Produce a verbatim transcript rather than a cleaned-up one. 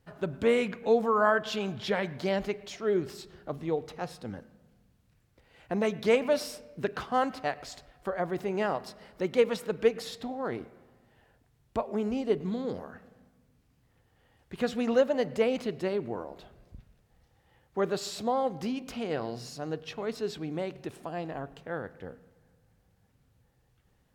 the big, overarching, gigantic truths of the Old Testament. And they gave us the context for everything else. They gave us the big story. But we needed more. Because we live in a day-to-day world where the small details and the choices we make define our character.